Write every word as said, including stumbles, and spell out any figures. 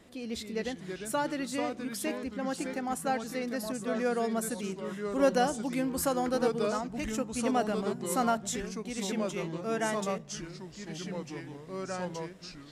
ilişkilerin sadece yüksek diplomatik temaslar düzeyinde sürdürülüyor olması değil. Burada bugün bu salonda da bulunan pek çok bilim adamı, sanatçı, girişimci, öğrenci,